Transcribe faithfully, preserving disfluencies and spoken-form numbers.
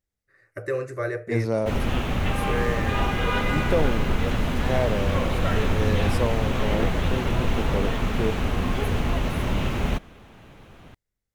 Até onde vale a pena. Exato. Isso é Então, cara, é, é só uma uma outra pergunta, cara, porque